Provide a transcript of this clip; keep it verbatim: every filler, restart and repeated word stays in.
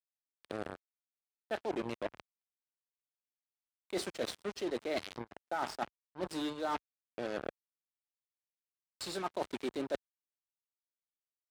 per cui l'universo. Che è successo? Succede che in casa Mozilla eh, si sono accorti che i tentativi